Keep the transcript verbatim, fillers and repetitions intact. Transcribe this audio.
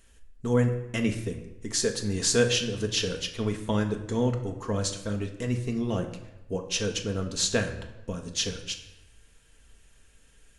Nor in anything except in the assertion of the Church can we find that God or Christ founded anything like what churchmen understand by the Church.